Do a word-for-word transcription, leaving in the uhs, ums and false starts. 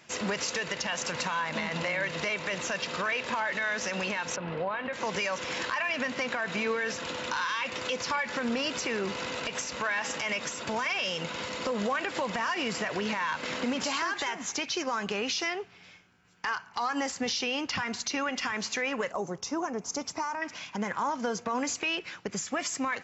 withstood the test of time, and they're, they've been such great partners, and we have some wonderful deals. I don't even think our viewers, I, it's hard for me to express and explain the wonderful values that we have. I mean, to have that stitch elongation Uh, on this machine, times two and times three, with over two hundred stitch patterns, and then all of those bonus feet with the Swift Smart